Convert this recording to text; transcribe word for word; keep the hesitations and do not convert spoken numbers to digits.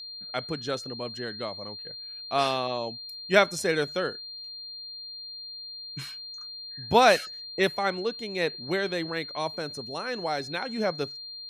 I put Justin above Jared Goff. I don't care. Um, you have to say they're third. But if I'm looking at where they rank offensive line wise, now you have the